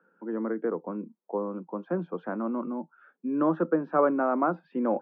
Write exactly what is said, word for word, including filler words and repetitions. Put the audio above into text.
lo que yo me reitero, con, con consenso. O sea, no, no, no, no se pensaba en nada más, sino